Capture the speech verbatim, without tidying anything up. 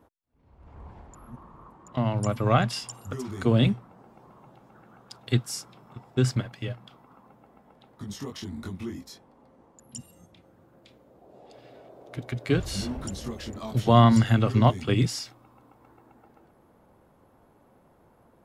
All right, all right. Let's get going. It's this map here. Construction complete. Good, good, good. One hand of knot, please.